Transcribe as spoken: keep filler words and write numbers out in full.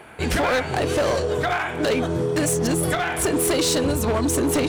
Before I felt like this just sensation, this warm sensation.